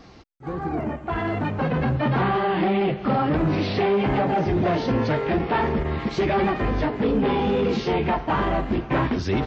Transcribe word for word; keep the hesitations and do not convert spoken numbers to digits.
Chega na frente, a primeira e chega para ficar. Z